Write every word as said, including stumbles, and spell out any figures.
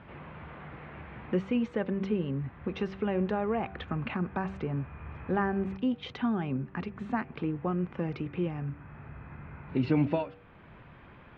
The C seventeen, which has flown direct from Camp Bastion, lands each time at exactly one thirty p m. He's unfortunate.